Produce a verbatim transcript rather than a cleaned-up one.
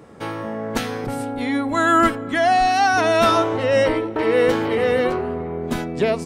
If you were a girl, yeah, yeah, yeah, just